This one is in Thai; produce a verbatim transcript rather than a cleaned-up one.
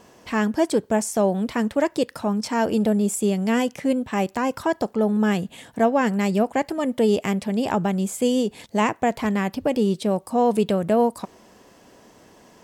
ทางเพื่อจุดประสงค์ทางธุรกิจของชาวอินโดนีเซียง่ายขึ้นภายใต้ข้อตกลงใหม่ระหว่างนายกรัฐมนตรีแอนโทนีอัลบานิซีและประธานาธิบดีโจโควิโดโด